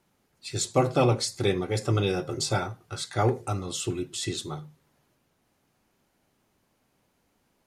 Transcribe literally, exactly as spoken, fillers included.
Si es porta a l'extrem aquesta manera de pensar, es cau en el solipsisme.